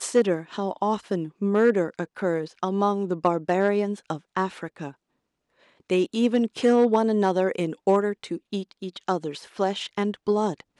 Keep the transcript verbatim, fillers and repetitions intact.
Consider how often murder occurs among the barbarians of Africa. They even kill one another in order to eat each other's flesh and blood.